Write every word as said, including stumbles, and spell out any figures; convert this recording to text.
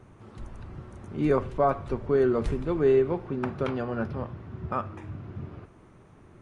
Io ho fatto quello che dovevo, quindi torniamo un attimo a